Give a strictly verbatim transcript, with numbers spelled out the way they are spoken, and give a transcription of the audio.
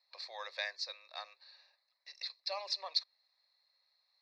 before events, and, and Donald sometimes